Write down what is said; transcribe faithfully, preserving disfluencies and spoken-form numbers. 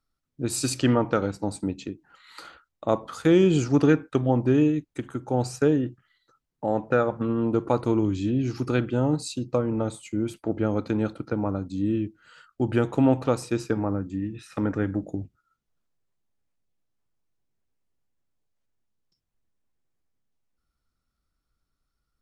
Et c'est ce qui m'intéresse dans ce métier. Après, je voudrais te demander quelques conseils en termes de pathologie. Je voudrais bien, si tu as une astuce pour bien retenir toutes les maladies, ou bien comment classer ces maladies, ça m'aiderait beaucoup.